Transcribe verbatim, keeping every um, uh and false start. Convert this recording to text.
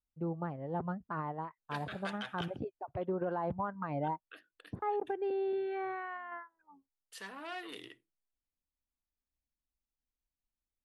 ดูใหม่แล้วละมั้งตายละตายแล้วฉันต้องนั่งทำไม่ชินกลับไปดูโดราเอมอนใหม่แล้วใช่ปะเนี่ยใช่